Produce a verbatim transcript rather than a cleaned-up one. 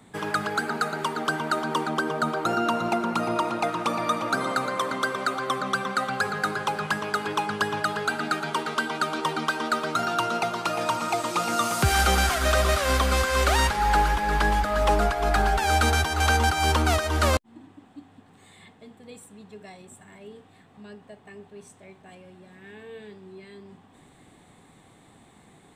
Today's video guys ay magtatang twister tayo. Yan, yan.